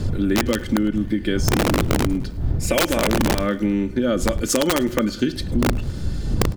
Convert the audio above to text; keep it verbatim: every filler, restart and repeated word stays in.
Leberknödel gegessen und Saumagen. Ja, Sa Saumagen fand ich richtig gut.